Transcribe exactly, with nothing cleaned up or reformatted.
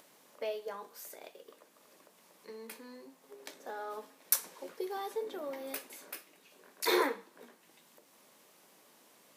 Beyonce. Mm-hmm. So, hope you guys enjoy it.